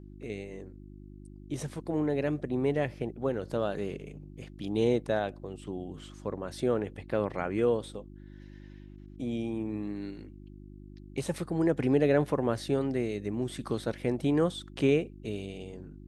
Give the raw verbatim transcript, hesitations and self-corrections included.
Eh, y esa fue como una gran primera... gen- Bueno, estaba de Spinetta con sus formaciones, Pescado Rabioso. Y mm, esa fue como una primera gran formación de, de músicos argentinos que... eh,